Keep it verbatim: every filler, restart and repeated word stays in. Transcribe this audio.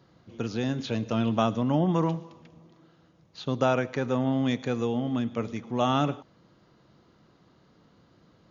Presentes em tão elevado número, saudar a cada um e a cada uma em particular,